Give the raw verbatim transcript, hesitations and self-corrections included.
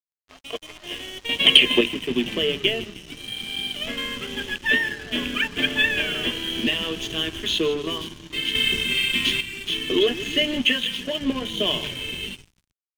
I can't wait until we play again. Now it's time for So Long. Let's sing just one more song.